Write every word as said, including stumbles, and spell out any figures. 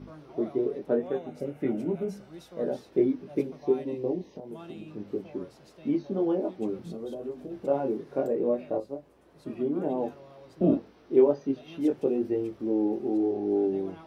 Porque parece que o conteúdo era feito pensando não só no público infantil. Isso não era ruim, na verdade é o contrário. Cara, eu achava genial. Eu assistia, por exemplo, o